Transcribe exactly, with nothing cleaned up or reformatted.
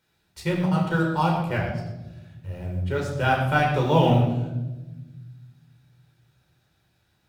Tim Hunter Oddcast. And just that fact alone